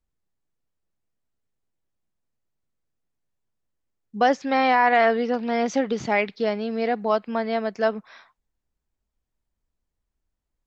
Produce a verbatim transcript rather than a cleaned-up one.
बस मैं यार अभी तक मैंने ऐसे डिसाइड किया नहीं, मेरा बहुत मन है मतलब।